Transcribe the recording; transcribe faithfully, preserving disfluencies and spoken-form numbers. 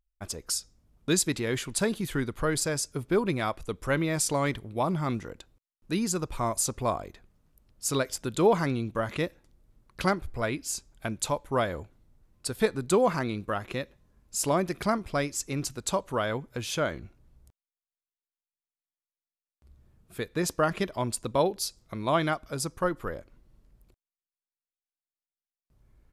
Mathematics. This video shall take you through the process of building up the Premiere Slide one hundred. These are the parts supplied. Select the door hanging bracket, clamp plates and top rail. To fit the door hanging bracket, slide the clamp plates into the top rail as shown. Fit this bracket onto the bolts and line up as appropriate.